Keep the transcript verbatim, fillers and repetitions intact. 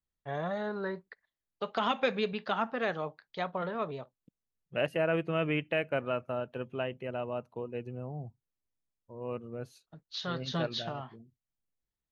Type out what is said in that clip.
है लाइक। तो कहाँ पे अभी अभी कहाँ पे रह रहे हो आप, क्या पढ़ रहे हो अभी आप? वैसे यार अभी तो मैं बीटेक कर रहा था, triple I T Allahabad college में हूँ। और बस अच्छा यही अच्छा चल रहा अच्छा। है अभी।